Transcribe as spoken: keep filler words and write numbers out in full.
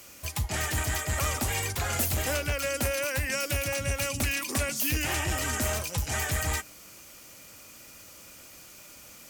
We bless you.